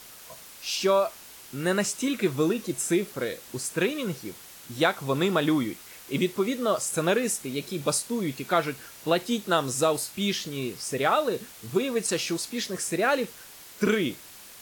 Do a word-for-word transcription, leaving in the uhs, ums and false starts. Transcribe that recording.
що не настільки великі цифри у стримінгів, як вони малюють. І, відповідно, сценаристи, які бастують і кажуть, платіть нам за успішні серіали, виявиться, що успішних серіалів три.